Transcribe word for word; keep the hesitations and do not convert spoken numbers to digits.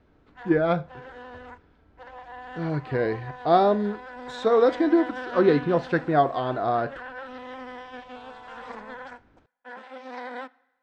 Yeah. Okay. Um. So that's gonna do it. For this. Oh yeah, you can also check me out on uh.